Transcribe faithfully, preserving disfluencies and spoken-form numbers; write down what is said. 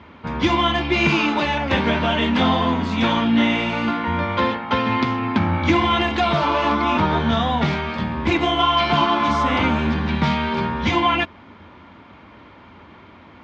You wanna be where everybody knows your name. You wanna go where people know people are all the same. You wanna